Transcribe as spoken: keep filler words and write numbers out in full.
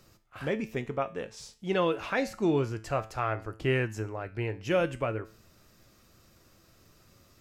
maybe think about this. You know, high school is a tough time for kids and like being judged by their